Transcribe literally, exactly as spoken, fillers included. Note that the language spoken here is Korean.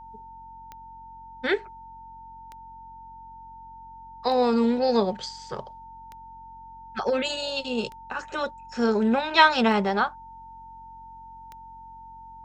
응? 어, 농구가 없어. 우리 학교 그 운동장이라 해야 되나?